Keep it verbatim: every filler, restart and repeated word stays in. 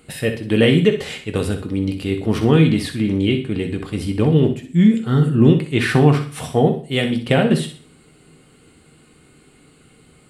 fête de l'Aïd. Et dans un communiqué conjoint, il est souligné que les deux présidents ont eu un long échange franc et amical